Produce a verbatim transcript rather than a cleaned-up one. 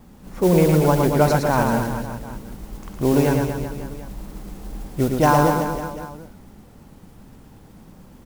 พรุ่งนี้มันวันหยุดราชการนะรู้หรือยังหยุดยาว